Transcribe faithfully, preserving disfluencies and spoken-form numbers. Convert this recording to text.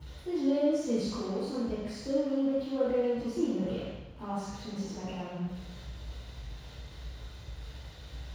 "Is Lindsay's course on Dexter mean that you are going to see him again?" asked Missus McAdam.